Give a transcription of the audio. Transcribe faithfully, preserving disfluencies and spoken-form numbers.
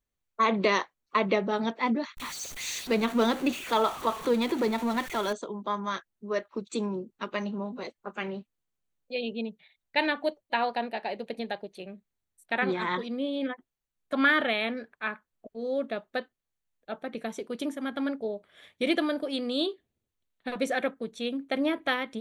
Ada ada banget, aduh banyak banget nih kalau waktunya tuh banyak banget kalau seumpama buat kucing. Apa nih mau bahas apa nih? Ya, ya gini. Kan aku tahu kan kakak itu pecinta kucing. Sekarang aku Ya, ini la- kemarin aku dapat apa dikasih kucing sama temanku. Jadi temanku ini habis adop kucing, ternyata